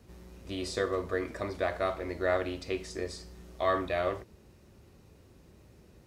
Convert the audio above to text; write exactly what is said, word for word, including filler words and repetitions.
the servo bring, comes back up and the gravity takes this arm down.